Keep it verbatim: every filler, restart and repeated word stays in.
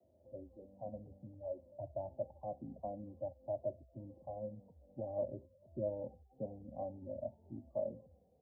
because they're kind of looking like a backup copy on your desktop at the same time while it's still staying on your S D card.